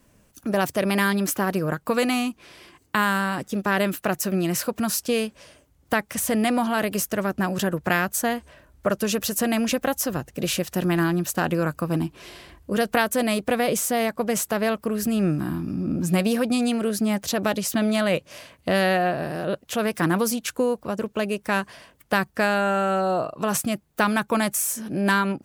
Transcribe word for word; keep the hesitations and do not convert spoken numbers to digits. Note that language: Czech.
byla v terminálním stádiu rakoviny a tím pádem v pracovní neschopnosti, tak se nemohla registrovat na úřadu práce, protože přece nemůže pracovat, když je v terminálním stádiu rakoviny. Úřad práce nejprve i se jakoby stavěl k různým znevýhodněním různě. Třeba když jsme měli člověka na vozíčku, kvadruplegika, tak vlastně tam nakonec nám